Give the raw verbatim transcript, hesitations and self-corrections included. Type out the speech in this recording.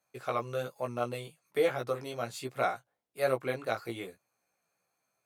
खालामनो अन्नानै बे हादरनि मानसिफ्रा एर'प्लेन गाखोयो।